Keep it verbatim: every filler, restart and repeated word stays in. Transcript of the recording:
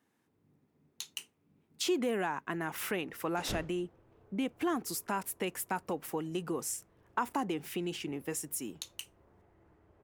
Chidera and her friend Folashade dey plan to start tech startup for Lagos after dem finish university.